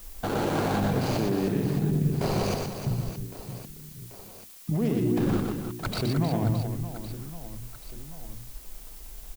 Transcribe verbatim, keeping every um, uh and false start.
Oui, absolument.